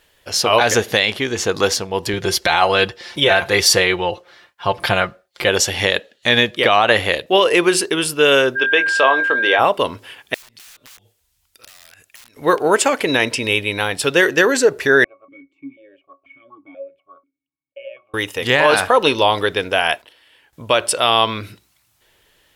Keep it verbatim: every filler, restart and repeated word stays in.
So okay. as a thank you, they said, listen, we'll do this ballad yeah. that they say will help kind of get us a hit. And it yeah. got a hit. Well, it was it was the, the big song from the album. And we're we're talking nineteen eighty-nine. So there there was a period of about two years where power ballads were everything. Yeah. Well, it's probably longer than that. But um,